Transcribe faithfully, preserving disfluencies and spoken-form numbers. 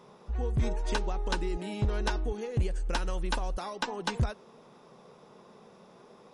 Covid, chegou a pandemia e nós na correria, pra não vir faltar o pão de cada...